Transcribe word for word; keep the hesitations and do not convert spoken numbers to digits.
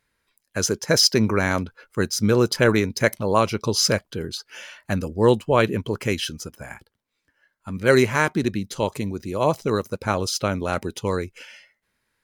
as a testing ground for its military and technological sectors and the worldwide implications of that. I'm very happy to be talking with the author of the Palestine Laboratory